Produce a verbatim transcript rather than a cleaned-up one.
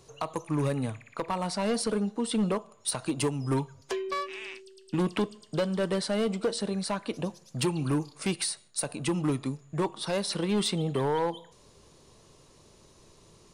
Apa keluhannya? Kepala saya sering pusing, Dok. Sakit jomblo. Lutut dan dada saya juga sering sakit, Dok. Jomblo, fix. Sakit jomblo itu. Dok, saya serius ini, Dok.